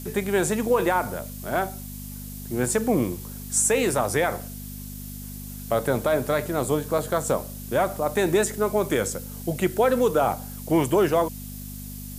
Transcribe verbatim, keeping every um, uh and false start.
Tem que vencer de goleada, né? Tem que vencer por um seis a zero para tentar entrar aqui na zona de classificação, certo? A tendência é que não aconteça. O que pode mudar com os dois jogos